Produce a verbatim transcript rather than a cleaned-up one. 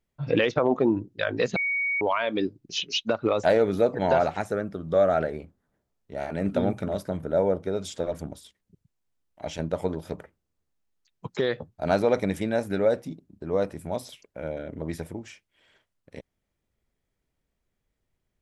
العيشه ممكن يعني نقيسها معامل، مش مش دخل بس. ايوه بالظبط، ما هو على الدخل. حسب انت بتدور على ايه. يعني انت مم. ممكن اصلا في الاول كده تشتغل في مصر عشان تاخد الخبره. اوكي. انا عايز اقول لك ان في ناس دلوقتي دلوقتي في مصر آه، ما بيسافروش.